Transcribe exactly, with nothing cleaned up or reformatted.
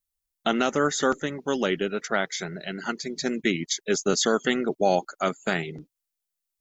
Another surfing-related attraction in Huntington Beach is the Surfing Walk of Fame.